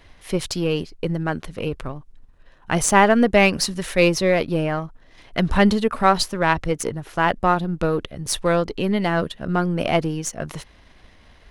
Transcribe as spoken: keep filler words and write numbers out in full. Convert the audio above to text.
fifty-eight in the month of April. I sat on the banks of the Fraser at Yale and punted across the rapids in a flat-bottomed boat and swirled in and out among the eddies of the